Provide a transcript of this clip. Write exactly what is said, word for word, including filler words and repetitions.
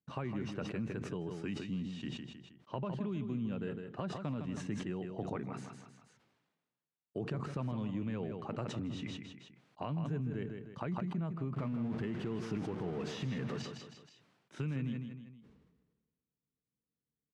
配慮した建設を推進し、幅広い分野で確かな実績を誇ります。お客様の夢を形にし、安全で快適な空間を提供することを使命とし、常に